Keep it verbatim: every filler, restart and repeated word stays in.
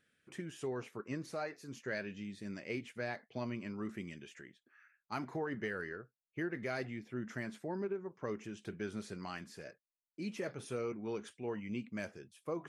go-to source for insights and strategies in the H V A C, plumbing, and roofing industries. I'm Corey Barrier, here to guide you through transformative approaches to business and mindset. Each episode will explore unique methods, focus